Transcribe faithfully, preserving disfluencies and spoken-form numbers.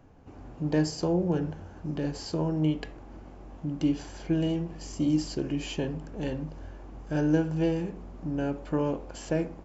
Desowen Desonide Difflam C Solution and Aleve Naproxen